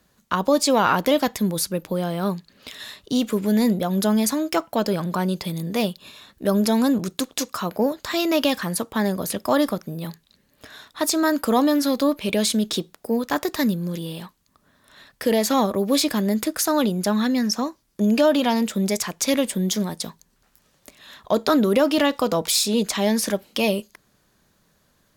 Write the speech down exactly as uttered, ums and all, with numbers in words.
아버지와 아들 같은 모습을 보여요. 이 부분은 명정의 성격과도 연관이 되는데 명정은 무뚝뚝하고 타인에게 간섭하는 것을 꺼리거든요. 하지만 그러면서도 배려심이 깊고 따뜻한 인물이에요. 그래서 로봇이 갖는 특성을 인정하면서 은결이라는 존재 자체를 존중하죠. 어떤 노력이랄 것 없이 자연스럽게